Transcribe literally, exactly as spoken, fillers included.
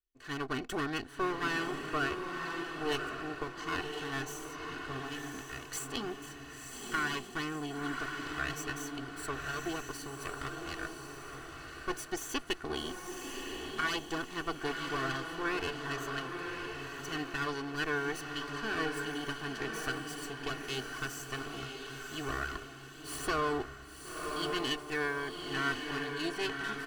kind of went dormant for a while, but with Google Podcasts going extinct, I finally linked up with the R S S feed, so all the episodes are up there. But specifically, I don't have a good U R L for it. It has like ten thousand letters because you need one hundred subs to get a custom U R L. So even if you're not going to use it,